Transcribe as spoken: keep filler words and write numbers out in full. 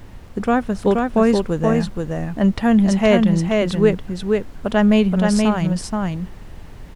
The driver thought driver boys, thought were, boys there, were there, and turned his and head and his, head his whip, his whip. But I made him, but a, I made sign. him a sign.